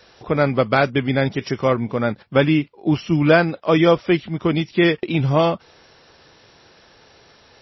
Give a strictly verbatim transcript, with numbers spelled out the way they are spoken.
کنن و بعد ببینن که چه کار میکنن. ولی اصولاً آیا فکر میکنید که اینها